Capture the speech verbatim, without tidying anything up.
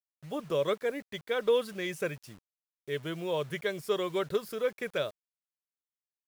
ମୁଁ ଦରକାରୀ ଟିକା ଡୋଜ୍ ନେଇସାରିଚି । ଏବେ ମୁଁ ଅଧିକାଂଶ ରୋଗଠୁ ସୁରକ୍ଷିତ ।